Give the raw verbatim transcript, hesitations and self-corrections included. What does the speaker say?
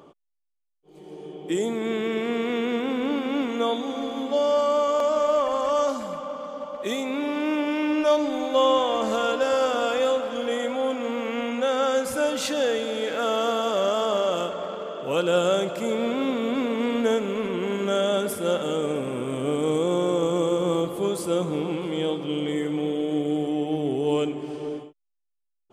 إن الله إن الله لا يظلم الناس شيئا ولكن الناس أنفسهم يظلمون.